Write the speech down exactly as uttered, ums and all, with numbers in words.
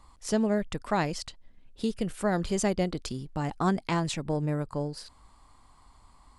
Similar to Christ, he confirmed his identity by unanswerable miracles.